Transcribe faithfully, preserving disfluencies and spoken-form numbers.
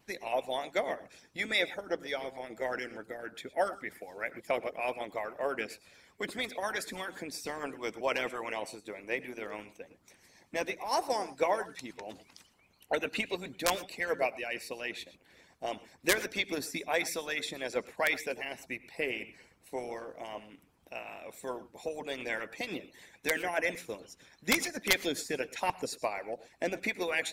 the avant-garde. You may have heard of the avant-garde in regard to art before, right? We talk about avant-garde artists, which means artists who aren't concerned with what everyone else is doing. They do their own thing. Now, the avant-garde people are the people who don't care about the isolation. Um, they're the people who see isolation as a price that has to be paid for um, uh, for holding their opinion. They're not influenced. These are the people who sit atop the spiral, and the people who actually